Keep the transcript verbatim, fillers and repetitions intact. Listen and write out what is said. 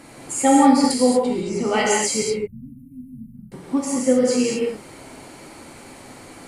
someone to talk to so as to the possibility of